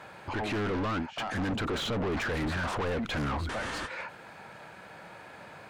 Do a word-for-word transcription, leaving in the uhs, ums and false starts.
procured a lunch and then took a subway train halfway uptown.